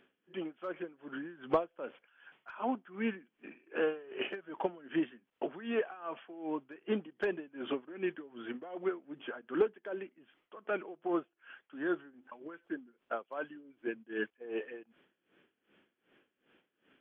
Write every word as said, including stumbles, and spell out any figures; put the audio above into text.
instruction for his masters. How do we uh, have a common vision? We are for the independence and sovereignty of Zimbabwe, which ideologically is totally opposed to having Western uh, values and, uh, and